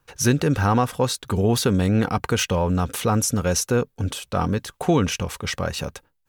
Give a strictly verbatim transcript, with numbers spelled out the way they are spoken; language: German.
sind im Permafrost große Mengen abgestorbener Pflanzenreste und damit Kohlenstoff gespeichert.